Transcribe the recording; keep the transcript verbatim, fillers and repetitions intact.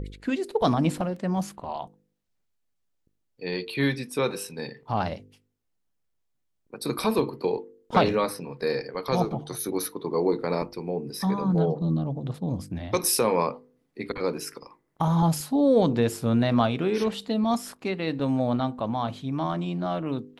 休日とか何されてますか？えー休日はですね、はい。まあちょっと家族とまあはい。いますので、まあ、家あ、族と過ごすことが多いかなと思うんですけどああ、なるほも、ど、なるほど。そうなんですね。勝さんはいかがですか？ああ、そうですね。まあ、いろいろしてますけれども、なんかまあ、暇になる